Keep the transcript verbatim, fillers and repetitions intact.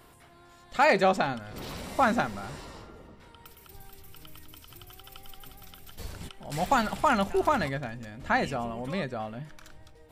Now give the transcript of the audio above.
他也交闪了，换闪吧。我们换了换了互换了一个闪现，他也交了，我们也交了。